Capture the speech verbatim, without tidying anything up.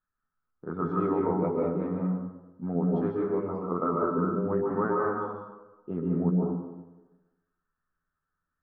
Eso sí, Bogotá tiene muchísimos restaurantes muy buenos y muy